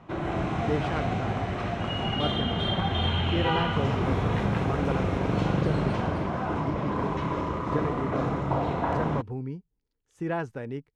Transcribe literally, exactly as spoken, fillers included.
देशांतर मध्यम केरला मंगल जनजीवन जन्मभूमि सिराज दैनिक